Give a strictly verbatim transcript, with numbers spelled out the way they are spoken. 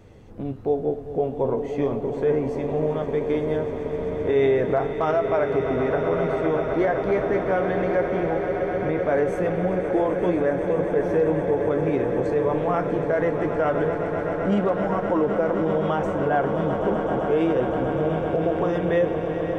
un poco con corrupción. Entonces hicimos una pequeña eh, raspada para que tuviera conexión, y aquí este cable negativo me parece muy corto y va a entorpecer un poco el giro. Entonces vamos a quitar este cable y vamos a colocar uno más larguito, ¿okay? Aquí, como pueden ver,